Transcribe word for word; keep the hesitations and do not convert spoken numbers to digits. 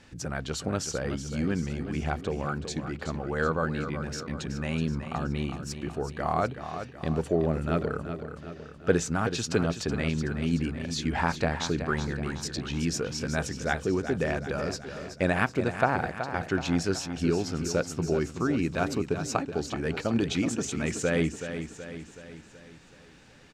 And I just want to say, you and me, we have to learn to become aware of our neediness and to name our needs before God and before one another. But it's not just enough to name your neediness. You have to actually bring your needs to Jesus. And that's exactly what the dad does. And after the fact, after Jesus heals and sets the boy free, that's what the disciples do. They come to Jesus and they say,